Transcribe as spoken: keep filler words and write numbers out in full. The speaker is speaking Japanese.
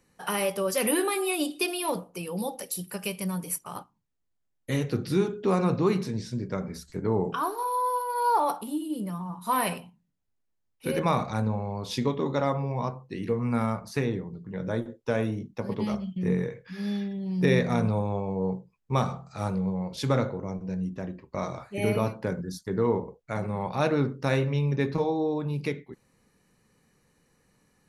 あ、えっと、じゃあ、ルーマニア行ってみようって思ったきっかけって何ですか？えっと、ずっとあの、ドイツに住んでたんですけど、ああー、いいな。はい。それでへ、まあ、あの、仕事柄もあって、いろんな西洋の国は大体行ったうことがあっん、て、うで、あん。の、まあ、あの、しばらくオランダにいたりとか、いろいろあへったんですけど、あの、あるタイミングで東欧に結構